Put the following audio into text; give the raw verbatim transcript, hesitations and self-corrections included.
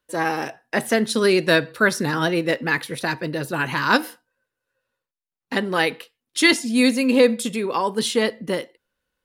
It's uh, essentially the personality that Max Verstappen does not have. And like just using him to do all the shit that